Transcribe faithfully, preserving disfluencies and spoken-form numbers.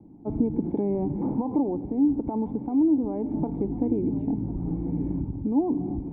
Некоторые вопросы, потому что сам он называется «Портрет царевича». Ну,